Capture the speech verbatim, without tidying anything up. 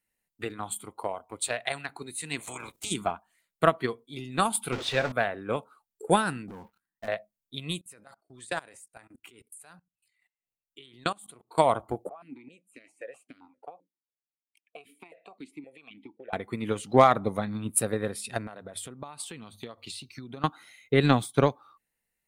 del nostro corpo, cioè è una condizione evolutiva. Proprio il nostro cervello, quando eh, inizia ad accusare stanchezza, e il nostro corpo, quando inizia a essere stanco, effettua questi movimenti oculari. Quindi lo sguardo va, inizia a vedersi andare verso il basso, i nostri occhi si chiudono e il nostro